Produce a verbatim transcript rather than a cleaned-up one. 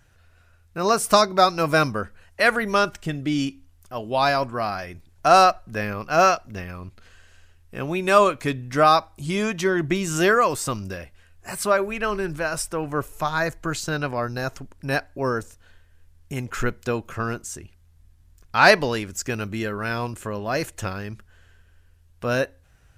Now let's talk about November. Every month can be a wild ride. Up, down, up, down. And we know it could drop huge or be zero someday. That's why we don't invest over five percent of our net, net worth in cryptocurrency. I believe it's going to be around for a lifetime, but